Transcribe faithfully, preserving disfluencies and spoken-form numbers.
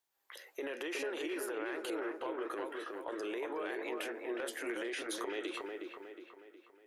In addition, he is the ranking Republican on the Labor and Industrial Relations Committee.